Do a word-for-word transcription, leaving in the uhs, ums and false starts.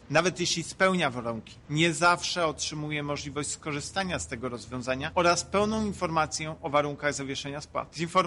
Nawet jeśli spełnia warunki, nie zawsze otrzymuje możliwość skorzystania z tego rozwiązania oraz pełną informację o warunkach zawieszenia spłat.